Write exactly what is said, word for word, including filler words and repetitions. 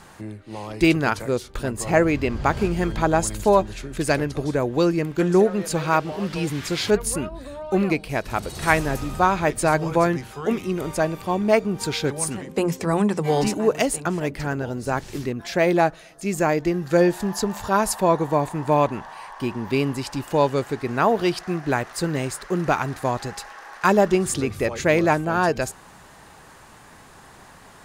Demnach wirft Prinz Harry dem Buckingham-Palast vor, für seinen Bruder William gelogen zu haben, um diesen zu schützen. Umgekehrt habe keiner die Wahrheit sagen wollen, um ihn und seine Frau Meghan zu schützen. Die U S-Amerikanerin sagt in dem Trailer, sie sei den Wölfen zum Fraß vorgeworfen worden. Gegen wen sich die Vorwürfe genau richten, bleibt zunächst unbeantwortet. Allerdings legt der Trailer nahe, dass